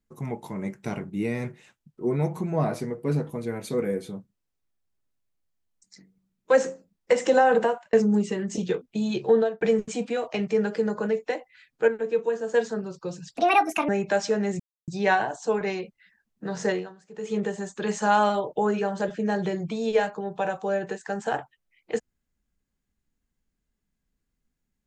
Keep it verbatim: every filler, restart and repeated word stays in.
como conectar bien. ¿Uno cómo hace? ¿Me puedes aconsejar sobre eso? Pues es que la verdad es muy sencillo y uno al principio entiendo que no conecte, pero lo que puedes hacer son dos cosas. Primero, buscar meditaciones guiadas sobre, no sé, digamos que te sientes estresado o digamos al final del día como para poder descansar.